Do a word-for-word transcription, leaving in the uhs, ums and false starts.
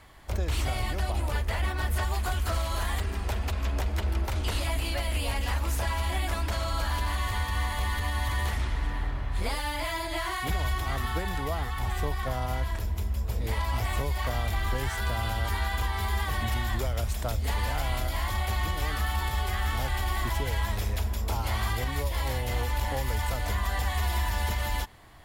Azokak, eh, azokak, festa, dirua gastatzea, abendu hola izaten.